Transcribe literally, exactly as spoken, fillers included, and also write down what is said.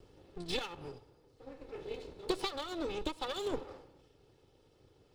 Diabo. Tô falando, não tô falando?